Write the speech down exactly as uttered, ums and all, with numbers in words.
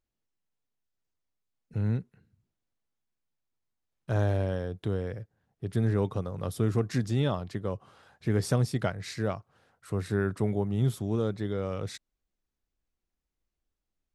嗯，哎，对，也真的是有可能的。所以说，至今啊，这个这个湘西赶尸啊，说是中国民俗的这个